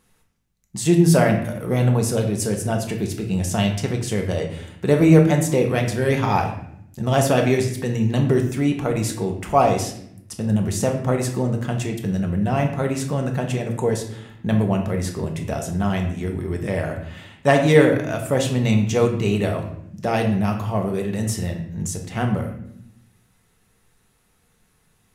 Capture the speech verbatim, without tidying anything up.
Students aren't randomly selected, so it's not strictly speaking a scientific survey, but every year Penn State ranks very high. In the last five years, it's been the number three party school twice. It's been the number seven party school in the country. It's been the number nine party school in the country, and of course, number one party school in two thousand nine, the year we were there. That year, a freshman named Joe Dado died in an alcohol-related incident in September.